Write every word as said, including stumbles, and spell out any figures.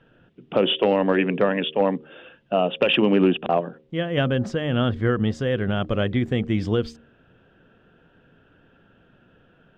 post-storm or even during a storm, uh, especially when we lose power. Yeah, yeah, I've been saying, I don't know if you heard me say it or not, but I do think these lifts